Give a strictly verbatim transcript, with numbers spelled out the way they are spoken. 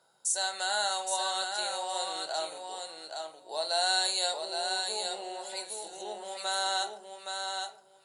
السماوات والأرض ولا يؤوده حفظهما